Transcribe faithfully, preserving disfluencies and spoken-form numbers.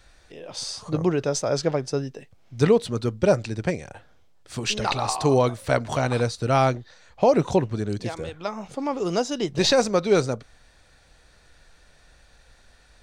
Yes. Du borde testa, jag ska faktiskt ha dit dig. Det låter som att du har bränt lite pengar. Första ja. klasståg, femstjärnig restaurang. Har du koll på dina utgifter? Ja, men ibland får man väl unna sig lite. Det känns som att du är en sån här